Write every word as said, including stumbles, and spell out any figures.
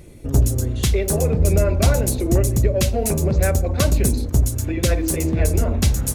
In order for nonviolence to work, your opponent must have a conscience. The United States has none.